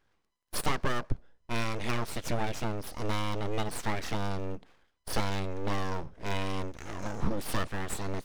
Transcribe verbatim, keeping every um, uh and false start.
step up and handle situations, and then administration saying no, and uh, who suffers, and